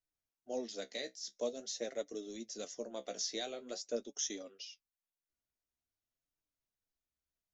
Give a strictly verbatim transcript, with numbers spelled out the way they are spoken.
Molts d'aquests poden ser reproduïts de forma parcial en les traduccions.